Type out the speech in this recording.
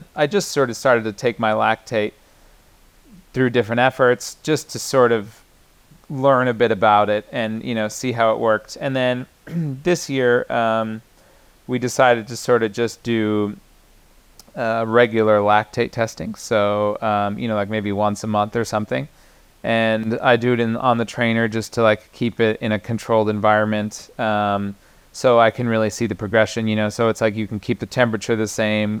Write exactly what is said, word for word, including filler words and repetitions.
I just sort of started to take my lactate through different efforts just to sort of learn a bit about it and, you know, see how it worked. And then this year, um, we decided to sort of just do uh, regular lactate testing. So, um, you know, like maybe once a month or something. And I do it in, on the trainer just to like keep it in a controlled environment. Um, so I can really see the progression, you know, so it's like you can keep the temperature the same,